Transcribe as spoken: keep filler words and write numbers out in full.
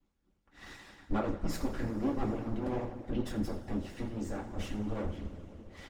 Nawet biskup Henryka ląduje licząc od tej chwili za osiem godzin.